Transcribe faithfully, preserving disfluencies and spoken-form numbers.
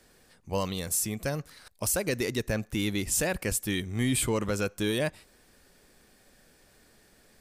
valamilyen szinten. A Szegedi Egyetem té vé szerkesztő műsorvezetője,